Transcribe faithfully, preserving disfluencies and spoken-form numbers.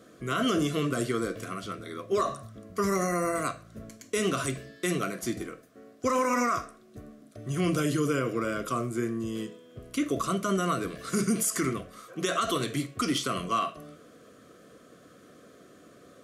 何の日本代表だよって話なんだけど、ほらほらほらほらほら円が入っ円がねついてる。ほらほらほらほら日本代表だよこれ完全に。結構簡単だなでも作るので。あとねびっくりしたのが